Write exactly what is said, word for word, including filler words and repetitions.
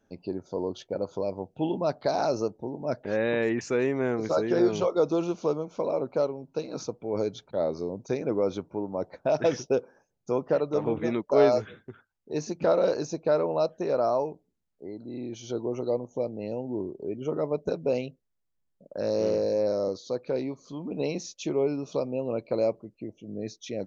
É que ele falou que os caras falavam, pula uma casa, pula uma casa. É, isso aí mesmo. Só isso que aí, aí os jogadores do Flamengo falaram, cara, não tem essa porra de casa, não tem negócio de pula uma casa. Então o cara deu ouvindo coisa. Esse cara, esse cara é um lateral, ele chegou a jogar no Flamengo, ele jogava até bem. É, só que aí o Fluminense tirou ele do Flamengo naquela época que o Fluminense tinha